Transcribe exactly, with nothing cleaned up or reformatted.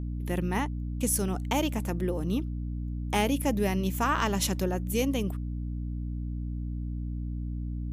per me, che sono Erika Tabloni. Erika due anni fa ha lasciato l'azienda in cui